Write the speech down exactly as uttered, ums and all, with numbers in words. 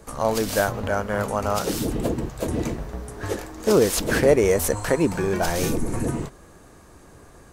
I'll leave that one down there, why not? Ooh, it's pretty. It's a pretty blue light.